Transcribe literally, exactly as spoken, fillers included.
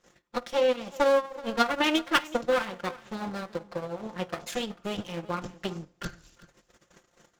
Okay, so you got how many cards to go? I got four more to go. I got three green and one pink.